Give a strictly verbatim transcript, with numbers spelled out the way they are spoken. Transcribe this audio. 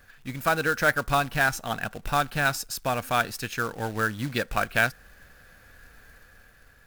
You can find the Dirt Tracker podcast on Apple Podcasts, Spotify, Stitcher, or where you get podcasts.